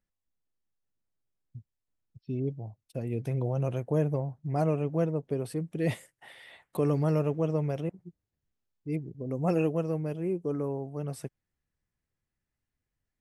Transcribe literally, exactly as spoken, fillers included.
Sí, po. O sea, yo tengo buenos recuerdos, malos recuerdos, pero siempre con los malos recuerdos me río. Sí, po, con los malos recuerdos me río, y con los buenos se-